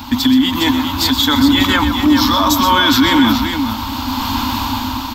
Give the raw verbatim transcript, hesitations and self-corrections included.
Телевидение с очернением ужасного режима.